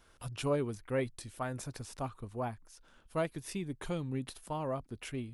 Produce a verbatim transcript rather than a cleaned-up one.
Our joy was great to find such a stock of wax, for I could see the comb reached far up the tree,